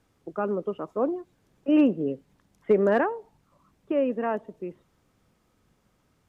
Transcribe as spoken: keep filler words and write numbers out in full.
που κάνουμε τόσα χρόνια λύγει σήμερα και η δράση της